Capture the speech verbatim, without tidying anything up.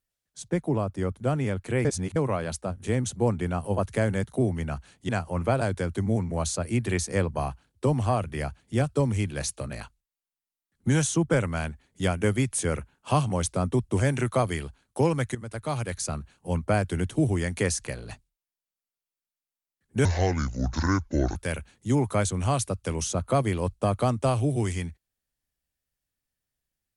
Spekulaatiot Daniel Craigin seuraajasta James Bondina ovat käyneet kuumina, ja on väläytelty muun muassa Idris Elbaa, Tom Hardya ja Tom Hiddlestonia. Myös Superman ja The Witcher hahmoistaan tuttu Henry Cavill, kolmekymmentäkahdeksan, on päätynyt huhujen keskelle. The Hollywood Reporter julkaisun haastattelussa Cavill ottaa kantaa huhuihin,